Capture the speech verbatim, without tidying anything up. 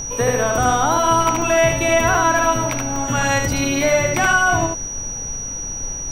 तेरा नाम लेके आ रहा हूँ मैं जिए जाऊँ।